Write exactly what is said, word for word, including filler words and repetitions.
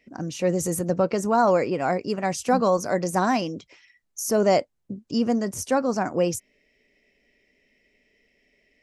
I'm sure this is in the book as well, where, you know, our, even our struggles are designed so that even the struggles aren't wasted.